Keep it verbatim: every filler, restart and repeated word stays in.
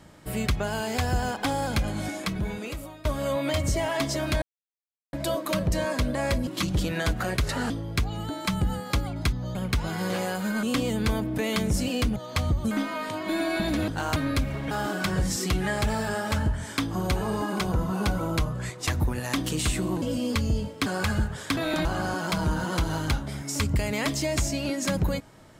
vibaya, umivu moyo umechacha unatokota ndani kikinakata mabaya niye mapenzi mm, ah, sina raha oh, oh, oh, chakula kishuka ah, ah, sikaniacha sinza kwenye